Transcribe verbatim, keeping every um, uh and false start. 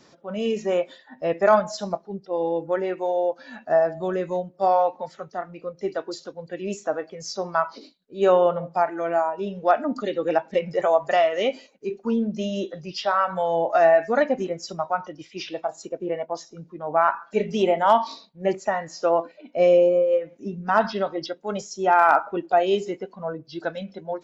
giapponese, eh, però insomma appunto volevo, eh, volevo un po' confrontarmi con te da questo punto di vista perché insomma io non parlo la lingua, non credo che l'apprenderò a breve e quindi diciamo eh, vorrei capire insomma quanto è difficile farsi capire nei posti in cui uno va, per dire no, nel senso eh, immagino che il Giappone sia quel paese tecnologicamente molto